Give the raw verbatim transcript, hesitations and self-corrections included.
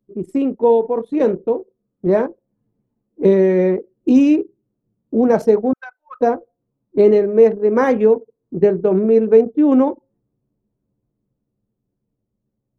cinco por ciento, ¿ya? Eh, y una segunda cuota en el mes de mayo del dos mil veintiuno